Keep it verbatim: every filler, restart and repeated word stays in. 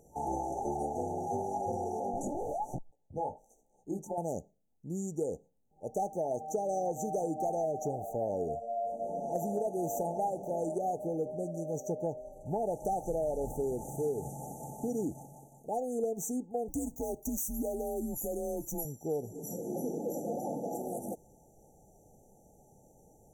Na, itt van a míg a takácsára az idei karácsonyfája. Azért egészen Vájkáig elköllött mennyi, most csak a maradt tákrára fért föl. Piri, remélem szépen kirkát tiszi alájuk karácsonykor.